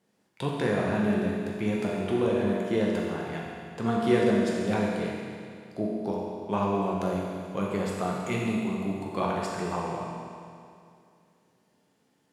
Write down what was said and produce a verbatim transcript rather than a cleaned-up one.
Totea hänelle, että Pietari tulee hänet kieltämään, ja tämän kieltämisen jälkeen kukko laulaa, tai oikeastaan ennen kuin kukko kahdesti laulaa.